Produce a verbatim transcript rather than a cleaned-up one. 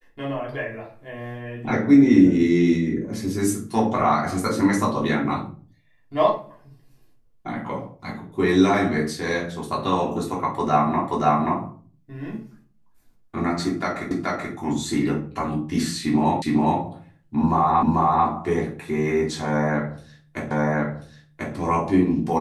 No, no, è bella, è Ah, divertente. quindi sei, sei stato a Praga, sei, sta- sei mai stato a Vienna? No? Ecco, ecco, quella invece sono stato questo capodanno a Podarno. Mm? È una città che, città che consiglio tantissimo, ma, ma perché c'è, è, è proprio